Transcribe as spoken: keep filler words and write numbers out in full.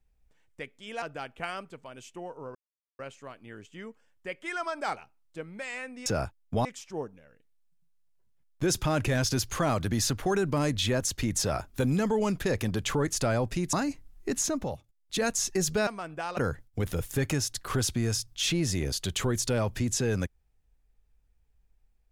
Tequila dot com to find a store or a restaurant nearest you. Tequila Mandala. Demand the uh, extraordinary. This podcast is proud to be supported by Jets Pizza, the number one pick in Detroit-style pizza. Why? It's simple. Jets is better with the thickest, crispiest, cheesiest Detroit-style pizza in the